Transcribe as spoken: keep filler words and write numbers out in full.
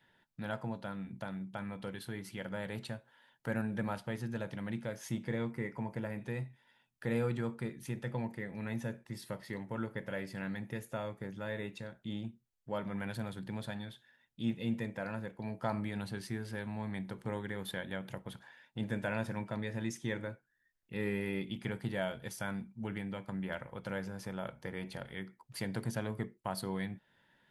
no era como tan, tan, tan notorio eso de izquierda a derecha, pero en demás países de Latinoamérica sí creo que como que la gente, creo yo que siente como que una insatisfacción por lo que tradicionalmente ha estado, que es la derecha, y, o al menos en los últimos años, y, e intentaron hacer como un cambio, no sé si es el movimiento progre o sea, ya otra cosa, intentaron hacer un cambio hacia la izquierda. Eh, y creo que ya están volviendo a cambiar otra vez hacia la derecha. Eh, siento que es algo que pasó